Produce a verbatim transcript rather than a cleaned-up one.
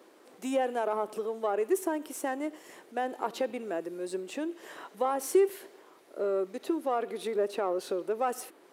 digər narahatlığım var idi. Sanki səni mən aça bilmədim özüm üçün. Vasif bütün var gücü ilə çalışırdı. Vasif